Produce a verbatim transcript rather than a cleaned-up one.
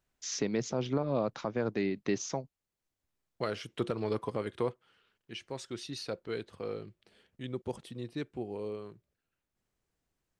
ces messages-là à travers des, des sons. Ouais, je suis totalement d'accord avec toi. Et je pense qu'aussi ça peut être euh, une opportunité pour, euh,